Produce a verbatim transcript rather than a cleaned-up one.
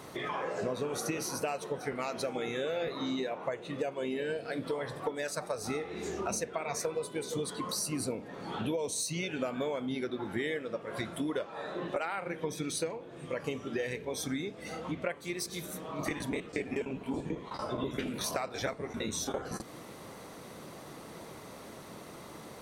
Nós vamos ter esses dados confirmados amanhã e a partir de amanhã, então a gente começa a fazer a separação das pessoas que precisam do auxílio da mão amiga do governo, da prefeitura, para a reconstrução, para quem puder reconstruir, e para aqueles que infelizmente perderam tudo, o governo do estado já providenciou.